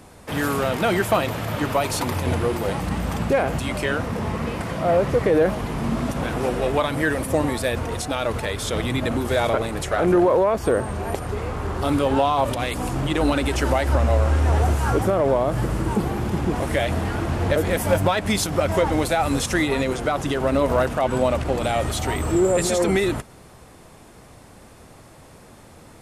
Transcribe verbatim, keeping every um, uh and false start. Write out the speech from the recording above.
You're, uh, no, you're fine. Your bike's in, in the roadway. Yeah. Do you care? Uh, it's okay there. Well, well, what I'm here to inform you is that it's not okay, so you need to move it out of lane of traffic. Under what law, sir? Under the law of, like, you don't want to get your bike run over. It's not a law. Okay. If, if, if my piece of equipment was out in the street and it was about to get run over, I'd probably want to pull it out of the street. It's just no a